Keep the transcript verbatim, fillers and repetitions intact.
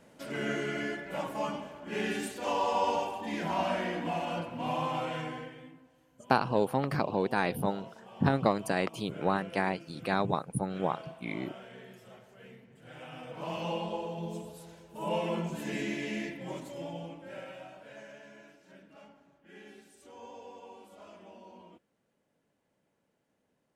Stück davon ist doch die Heimat mein。八號風球好大風，香港仔田灣街而家橫風橫雨。